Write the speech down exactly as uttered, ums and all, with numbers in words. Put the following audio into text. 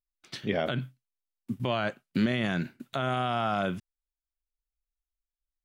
Yeah. Uh, but man, uh,